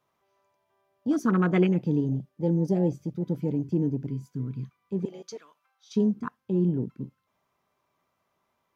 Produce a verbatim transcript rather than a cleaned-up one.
Io sono Maddalena Chelini del Museo Istituto Fiorentino di Preistoria e vi leggerò Scinta e il lupo.